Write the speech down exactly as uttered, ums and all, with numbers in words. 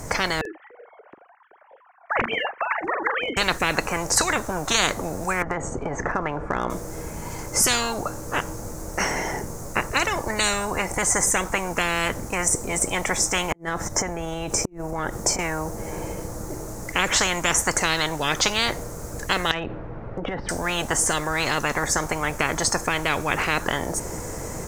kind of identify, but can sort of get where this is coming from. So I, I don't know if this is something that is, is interesting enough to me to want to actually invest the time in watching it. I might just read the summary of it or something like that just to find out what happens.